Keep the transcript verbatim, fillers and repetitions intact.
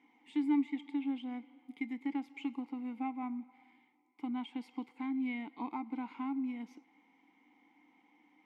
Przyznam się szczerze, że kiedy teraz przygotowywałam to nasze spotkanie o Abrahamie,